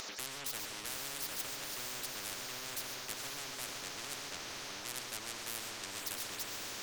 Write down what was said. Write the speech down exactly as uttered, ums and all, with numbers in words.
entidades, asociaciones, federaciones que forman parte directa o indirectamente de dichas fiestas.